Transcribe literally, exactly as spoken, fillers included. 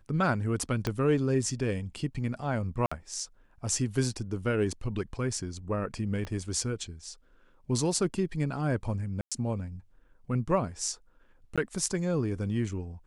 The man who had spent a very lazy day in keeping an eye on Bryce, as he visited the various public places whereat he made his researches, was also keeping an eye upon him next morning, when Bryce, breakfasting earlier than usual,